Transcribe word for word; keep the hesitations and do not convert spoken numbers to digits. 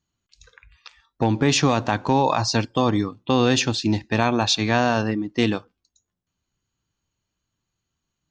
Pompeyo atacó a Sertorio, todo ello sin esperar la llegada de Metelo.